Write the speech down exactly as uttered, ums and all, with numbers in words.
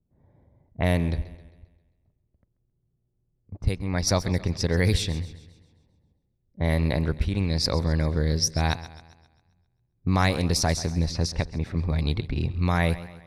And taking myself into consideration and, and repeating this over and over is that my indecisiveness has kept me from who I need to be. My